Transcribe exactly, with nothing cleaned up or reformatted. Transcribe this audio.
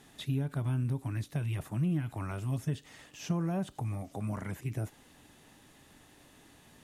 así acabando con esta diafonía, con las voces solas como, como recitación.